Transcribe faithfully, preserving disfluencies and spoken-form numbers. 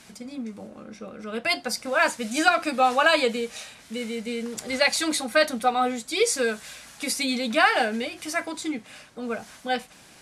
dit, mais bon, je, je répète, parce que voilà, ça fait dix ans que, ben voilà, il y a des, des, des, des, des actions qui sont faites, notamment en justice, euh, que c'est illégal, mais que ça continue. Donc voilà, bref.